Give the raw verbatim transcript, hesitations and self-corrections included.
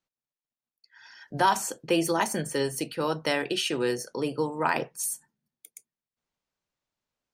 Thus, these licenses secured their issuers legal rights.